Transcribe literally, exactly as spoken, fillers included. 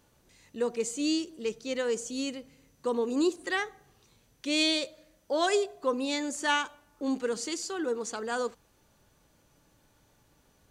Lo que sí les quiero decir como ministra, que hoy comienza un proceso, lo hemos hablado